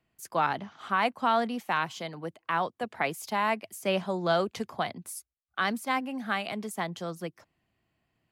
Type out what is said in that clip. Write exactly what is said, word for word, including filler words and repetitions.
Squad, high-quality fashion without the price tag. Say hello to Quince. I'm snagging high-end essentials like